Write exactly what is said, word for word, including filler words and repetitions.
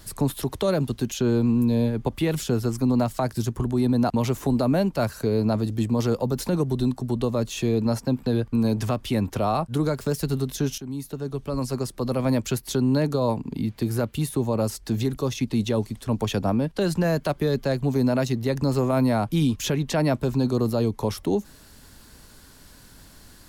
z konstruktorem dotyczy po pierwsze ze względu na fakt, że próbujemy na może fundamentach nawet być może obecnego budynku budować następne dwa piętra. Druga kwestia to dotyczy miejscowego planu zagospodarowania przestrzennego i tych zapisów oraz wielkości tej działki, którą posiadamy. To jest na etapie, tak jak mówię, na razie diagnozowania i przeliczania pewnego rodzaju kosztów.